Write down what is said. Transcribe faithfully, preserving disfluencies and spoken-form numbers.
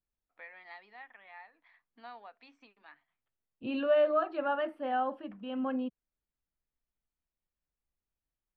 pero en la vida real, no, guapísima. Y luego llevaba ese outfit bien bonito.